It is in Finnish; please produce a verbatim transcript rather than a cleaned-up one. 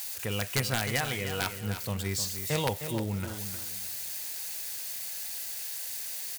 kellä kesää jäljellä. Nyt on siis elokuun